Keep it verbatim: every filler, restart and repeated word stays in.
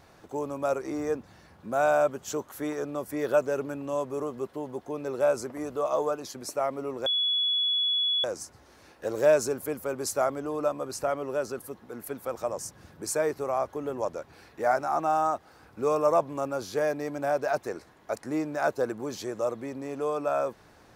بكونوا مرئيين، ما بتشك فيه انه في غدر منه، بكون الغاز بايده. اول شيء بيستعملوا الغاز الغاز الفلفل بيستعملوه، لما بيستعملوا غاز الفلفل خلص بيسيطروا على كل الوضع. يعني انا لولا ربنا نجاني من هذا قتل، قتليني قتل بوجهي، ضاربيني، لولا